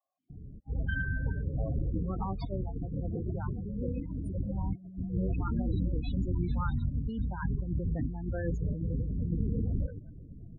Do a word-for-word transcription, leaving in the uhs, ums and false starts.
What also recommended more recommendations if you want feedback from different members and different community members.